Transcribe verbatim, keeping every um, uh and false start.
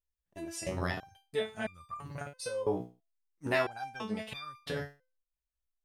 in the same round. Yeah, I have no problem with that. So now when I'm building a character,